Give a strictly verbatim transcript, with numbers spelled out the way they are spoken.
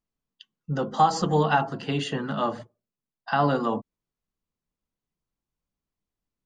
The possible application of alleloplasty